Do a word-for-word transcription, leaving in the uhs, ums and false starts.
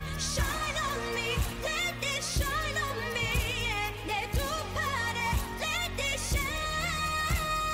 Shine on me, let it shine on me. 내 두 팔에 let it shine.